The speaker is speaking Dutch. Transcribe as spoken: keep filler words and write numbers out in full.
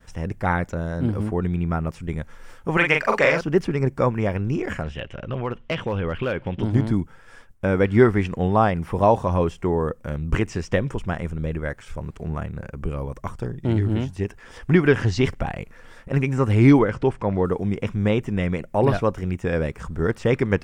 De kaarten mm-hmm. voor de minima en dat soort dingen. Waarvoor ik denk, oké, okay, als we dit soort dingen de komende jaren neer gaan zetten, dan wordt het echt wel heel erg leuk. Want tot mm-hmm. nu toe uh, werd Eurovision Online vooral gehost door een Britse stem. Volgens mij een van de medewerkers van het online uh, bureau wat achter mm-hmm. Eurovision zit. Maar nu hebben we er een gezicht bij. En ik denk dat dat heel erg tof kan worden om je echt mee te nemen in alles ja. wat er in die twee weken gebeurt. Zeker met